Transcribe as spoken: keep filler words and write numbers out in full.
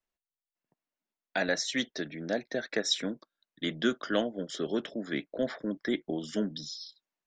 À la suite d'une altercation, les deux clans vont se retrouver confrontés aux zombies.